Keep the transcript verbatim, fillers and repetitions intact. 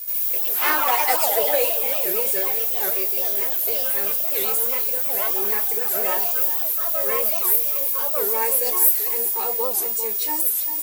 If you have that extra weight, the reason everything increase, you don't have to go for that. Right? Your biceps and elbows into your chest.